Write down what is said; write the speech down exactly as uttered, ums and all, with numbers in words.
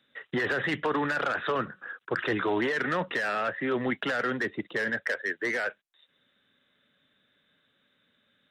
Y es así por una razón, porque el gobierno, que ha sido muy claro en decir que hay una escasez de gas,